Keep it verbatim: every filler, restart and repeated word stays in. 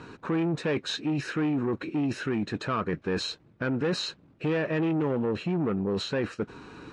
Queen takes e three, rook e three to target this, and this. Here any normal human will save the